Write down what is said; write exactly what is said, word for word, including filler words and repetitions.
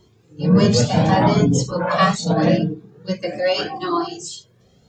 in which the heavens will pass away with a great noise,